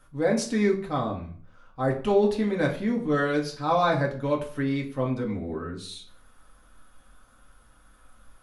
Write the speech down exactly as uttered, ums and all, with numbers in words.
Whence do you come? I told him in a few words how I had got free from the Moors.